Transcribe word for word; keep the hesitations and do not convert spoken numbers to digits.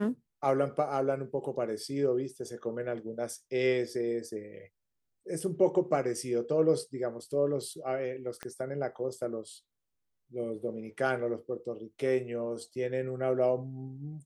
hablan, hablan un poco parecido, ¿viste? Se comen algunas heces, eh, es un poco parecido. Todos los, digamos, todos los, eh, los que están en la costa, los, los dominicanos, los puertorriqueños, tienen un hablado